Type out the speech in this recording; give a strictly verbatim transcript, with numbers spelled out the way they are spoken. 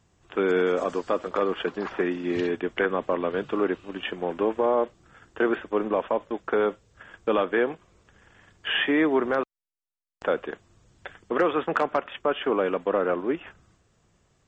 adoptat în cadrul ședinței de plen a Parlamentului Republicii Moldova, trebuie să pornim la faptul că îl avem și urmează. Vreau să spun că am participat și eu la elaborarea lui.